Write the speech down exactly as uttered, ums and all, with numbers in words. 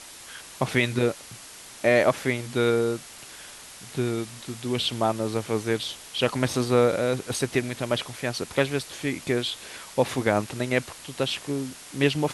Ao fim de, é, ao fim de, de, de duas semanas a fazeres, já começas a, a, a sentir muita mais confiança. Porque às vezes tu ficas ofegante, nem é porque tu estás que, mesmo